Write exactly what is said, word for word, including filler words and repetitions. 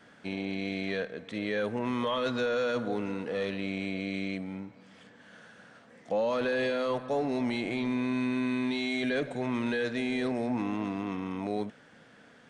يأتيهم عذاب أليم قال يا قوم إني لكم نذير مبين